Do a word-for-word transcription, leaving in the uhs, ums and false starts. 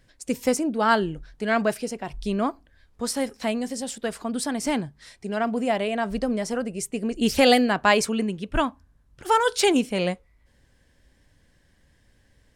Στη θέση του άλλου. Την ώρα που εύχεσαι καρκίνο, πώς θα, θα ένιωθες αν σου το ευχόντουσαν εσένα. Την ώρα που διαρρέει ένα βίντεο μιας ερωτικής στιγμής, ήθελε να πάει σε όλη την Κύπρο. Προφανώς δεν ήθελε.